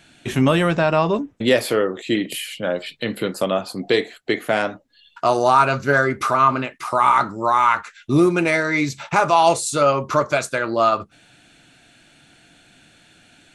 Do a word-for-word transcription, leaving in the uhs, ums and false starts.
You familiar with that album? Yes, sir. Huge you know, influence on us. I'm big, big fan. A lot of very prominent prog rock luminaries have also professed their love